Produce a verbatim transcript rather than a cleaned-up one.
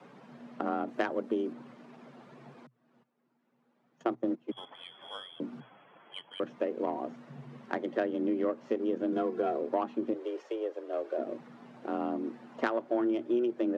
Uh, that would be something to for state laws. I can tell you New York City is a no-go. Washington, D C is a no-go. Um, California, anything that